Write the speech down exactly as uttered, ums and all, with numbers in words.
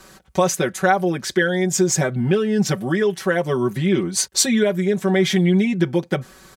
Plus, their travel experiences have millions of real traveler reviews, so you have the information you need to book the